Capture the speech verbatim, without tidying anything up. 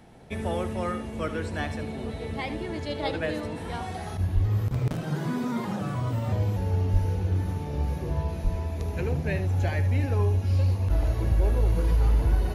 Forward for further snacks and food. Okay, thank you, Vijay. Thank you. Yeah. Hello friends, chai pee lo.